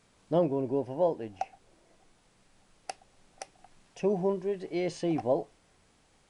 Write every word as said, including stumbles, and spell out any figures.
Now I'm going to go for voltage. two hundred A C volt